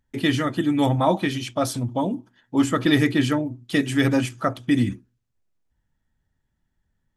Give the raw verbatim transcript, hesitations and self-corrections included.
Requeijão aquele normal que a gente passa no pão? Ou tipo aquele requeijão que é de verdade tipo catupiry?